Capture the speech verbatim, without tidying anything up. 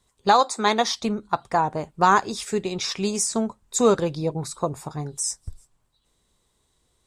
Laut meiner Stimmabgabe war ich für die Entschließung zur Regierungskonferenz.